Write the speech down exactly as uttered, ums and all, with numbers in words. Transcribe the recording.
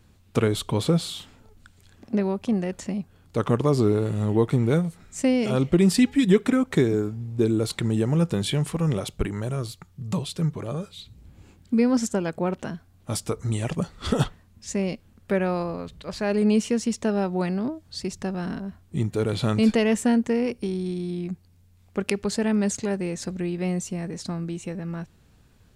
tres cosas. The Walking Dead, sí. ¿Te acuerdas de Walking Dead? Sí. Al principio yo creo que de las que me llamó la atención fueron las primeras dos temporadas. Vimos hasta la cuarta. Hasta... Mierda. Sí, pero... O sea, al inicio sí estaba bueno. Sí estaba... Interesante. Interesante y... Porque pues era mezcla de sobrevivencia, de zombies y además.